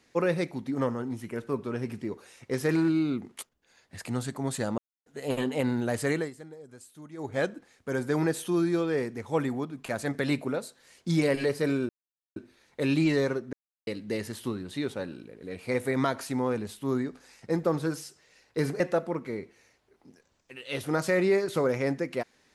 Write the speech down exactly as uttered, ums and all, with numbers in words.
Por ejecutivo, no, no, ni siquiera es productor ejecutivo. Es el, es que no sé cómo se llama. En, en la serie le dicen eh, The Studio Head, pero es de un estudio de, de Hollywood que hacen películas y él es el, el líder de, de ese estudio, ¿sí? O sea, el, el- el jefe máximo del estudio. Entonces, es meta porque es una serie sobre gente que